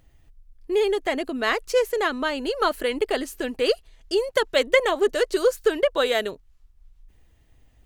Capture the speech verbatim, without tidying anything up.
నేను తనకు మ్యాచ్ చేసిన అమ్మాయిని మా ఫ్రెండ్ కలుస్తుంటే ఇంత పెద్ద నవ్వుతో చూస్తుండిపోయాను.